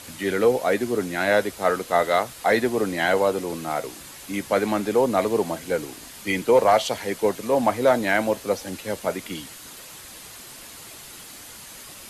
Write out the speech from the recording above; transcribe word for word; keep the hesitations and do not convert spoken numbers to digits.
జడ్జీలలో ఐదుగురు న్యాయాధికారులు కాగా ఐదుగురు న్యాయవాదులు ఉన్నారు. ఈ పది మందిలో నలుగురు మహిళలు. దీంతో రాష్ట్ర హైకోర్టులో మహిళా న్యాయమూర్తుల సంఖ్య పదికి